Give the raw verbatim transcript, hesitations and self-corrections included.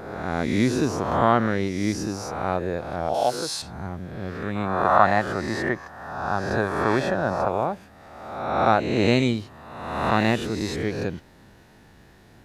uh, uses. The primary uses are the uh, office, um, bringing the financial district um, to fruition and to life. But any financial district and